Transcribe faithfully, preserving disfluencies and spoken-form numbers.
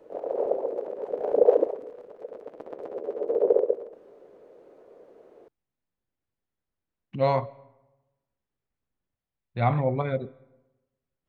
اه يا عم والله يا ريت.